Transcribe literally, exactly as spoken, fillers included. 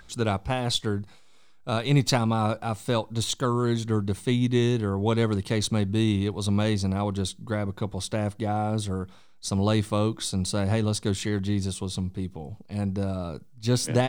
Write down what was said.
that I pastored, uh, anytime I, I felt discouraged or defeated or whatever the case may be, it was amazing. I would just grab a couple of staff guys or some lay folks and say, hey, let's go share Jesus with some people. And uh, just yeah.